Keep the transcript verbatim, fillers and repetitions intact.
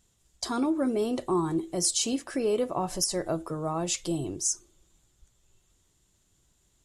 Tunnell remained on as chief creative officer of Garage Games.